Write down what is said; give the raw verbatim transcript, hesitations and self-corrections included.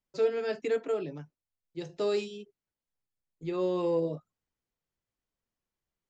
Resuélveme al tiro el problema. Yo estoy, yo